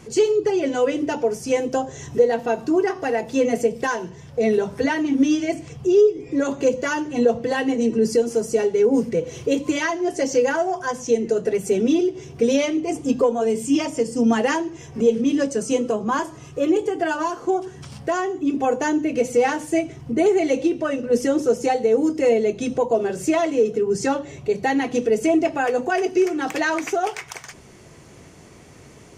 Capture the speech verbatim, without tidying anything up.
ochenta y el noventa por ciento de las facturas para quienes están en los planes MIDES y los que están en los planes de inclusión social de U T E. Este año se ha llegado a ciento trece mil clientes y, como decía, se sumarán diez mil ochocientos más en este trabajo tan importante que se hace desde el equipo de inclusión social de U T E, del equipo comercial y de distribución que están aquí presentes, para los cuales pido un aplauso.